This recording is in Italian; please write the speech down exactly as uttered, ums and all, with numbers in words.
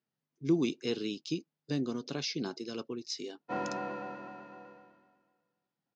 Lui e Ricky vengono trascinati dalla polizia.